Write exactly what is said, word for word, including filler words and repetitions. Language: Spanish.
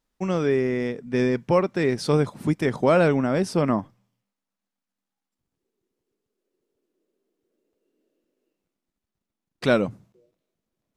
Uno de, de deporte, ¿sos de, fuiste de jugar alguna vez o no? Claro.